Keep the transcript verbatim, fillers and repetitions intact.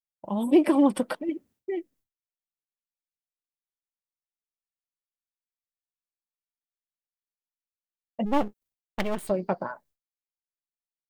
青鴨とか言って。な、あります、そういうパターン。